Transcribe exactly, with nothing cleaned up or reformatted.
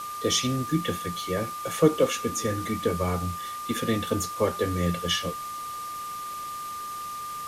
Der Schienengüterverkehr erfolgt auf speziellen Güterwagen, die für den Transport der Mähdrescher